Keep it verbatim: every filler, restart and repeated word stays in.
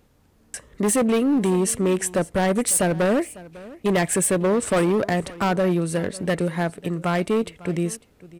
Disabling this makes the private server inaccessible for you and other users that you have invited to this